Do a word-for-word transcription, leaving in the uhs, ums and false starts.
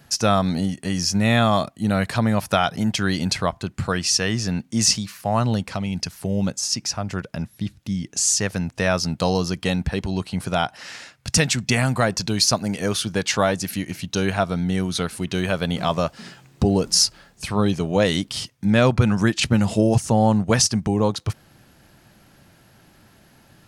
Um, he, he's now, you know, coming off that injury-interrupted pre-season. Is he finally coming into form at six hundred fifty-seven thousand dollars? Again, people looking for that potential downgrade to do something else with their trades. If you if you do have a Mills, or if we do have any other bullets through the week, Melbourne, Richmond, Hawthorn, Western Bulldogs.